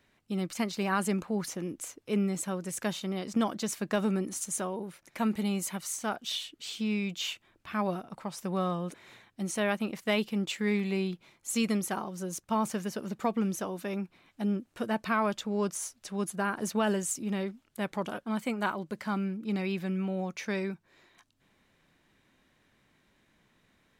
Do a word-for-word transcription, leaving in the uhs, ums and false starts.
you know, potentially as important in this whole discussion. It's not just for governments to solve. Companies have such huge power across the world. And so I think if they can truly see themselves as part of the sort of the problem solving and put their power towards towards that as well as, you know, their product, and I think that will become, you know, even more true.